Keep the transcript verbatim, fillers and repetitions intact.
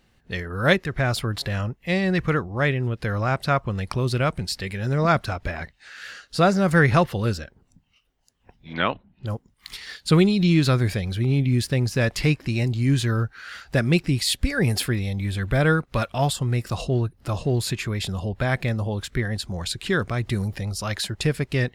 They write their passwords down, and they put it right in with their laptop when they close it up and stick it in their laptop bag. So that's not very helpful, is it? No. Nope. So we need to use other things. We need to use things that take the end user, that make the experience for the end user better, but also make the whole the whole situation, the whole back end, the whole experience more secure by doing things like certificate